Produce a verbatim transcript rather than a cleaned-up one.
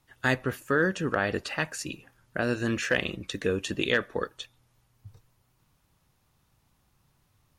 I prefer to ride a taxi rather than train to go to the airport.